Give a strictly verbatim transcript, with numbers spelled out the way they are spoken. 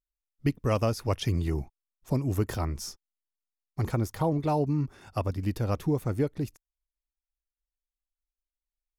Big Brother's Watching You von Uwe Kranz. Man kann es kaum glauben, aber die Literatur verwirklicht